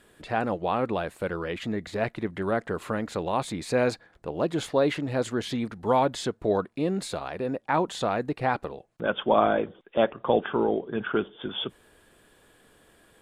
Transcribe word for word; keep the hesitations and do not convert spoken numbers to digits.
Montana Wildlife Federation Executive Director Frank Selassie says the legislation has received broad support inside and outside the Capitol. That's why agricultural interests is